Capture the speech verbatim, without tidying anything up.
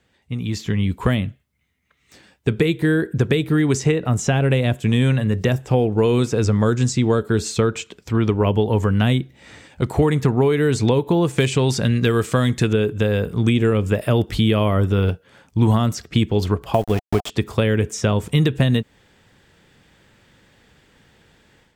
in eastern Ukraine. The baker, the bakery was hit on Saturday afternoon, and the death toll rose as emergency workers searched through the rubble overnight. According to Reuters, local officials, and they're referring to the, the leader of the L P R, the Luhansk People's Republic, which declared itself independent